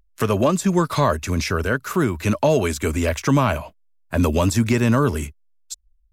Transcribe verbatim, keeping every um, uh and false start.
For the ones who work hard to ensure their crew can always go the extra mile, and the ones who get in early